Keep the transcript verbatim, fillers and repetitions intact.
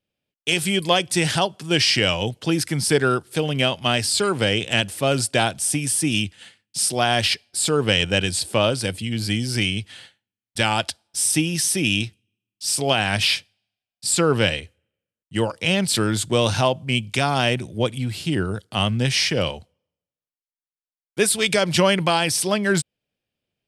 If you'd like to help the show, please consider filling out my survey at fuzz.cc slash survey. That is fuzz, F U Z Z, dot cc slash survey. Your answers will help me guide what you hear on this show. This week, I'm joined by Slingers